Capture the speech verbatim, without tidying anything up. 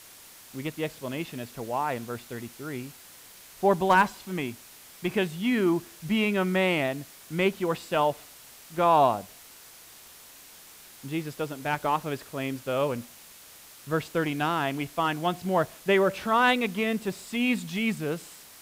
We get the explanation as to why in verse thirty-three. For blasphemy, because you, being a man, make yourself God. Jesus doesn't back off of his claims, though. In verse thirty-nine, we find once more, they were trying again to seize Jesus